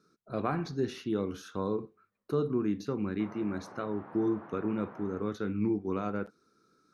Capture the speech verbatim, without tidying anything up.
Abans d'eixir el sol, tot l'horitzó marítim està ocult per una poderosa nuvolada.